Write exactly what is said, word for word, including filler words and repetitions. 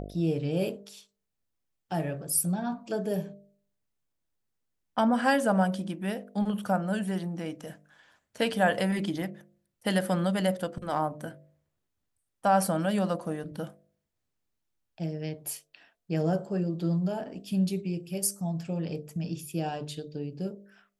giyerek arabasına atladı. Ama her zamanki gibi unutkanlığı üzerindeydi. Tekrar eve girip telefonunu ve laptopunu aldı. Daha sonra yola koyuldu. Evet, yola koyulduğunda ikinci bir kez kontrol etme ihtiyacı duydu.